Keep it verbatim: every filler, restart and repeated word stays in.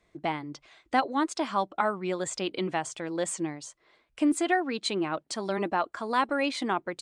band that wants to help our real estate investor listeners. Consider reaching out to learn about collaboration opportunities